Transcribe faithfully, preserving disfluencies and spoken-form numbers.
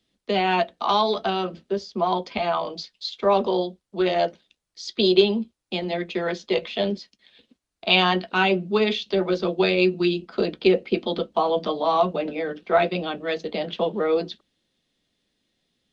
that all of the small towns struggle with speeding in their jurisdictions. And I wish there was a way we could get people to follow the law when you're driving on residential roads